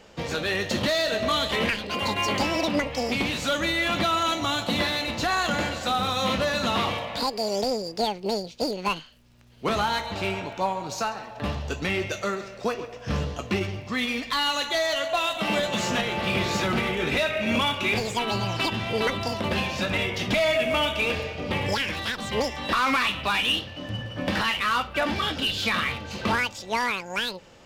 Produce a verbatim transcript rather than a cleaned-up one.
He's an educated monkey. An educated monkey. He's a real gone monkey and he chatters all day long. Peggy Lee, give me fever. Well, I came upon a sight that made the earth quake. A big green alligator bobbing with a snake. He's a real hip monkey. He's a real hip monkey. He's an educated monkey. Yeah, that's me. All right, buddy. Cut out the monkey shines. Watch your length.